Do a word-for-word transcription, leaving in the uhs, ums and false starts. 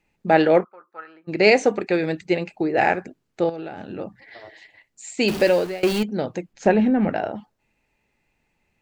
valor por, por el ingreso, porque obviamente tienen que cuidar todo la- lo... Sí, pero de ahí no, te sales enamorado.